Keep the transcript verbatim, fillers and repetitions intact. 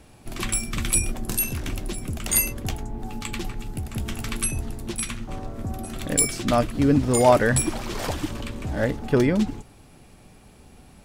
Okay, let's knock you into the water. Alright, kill you.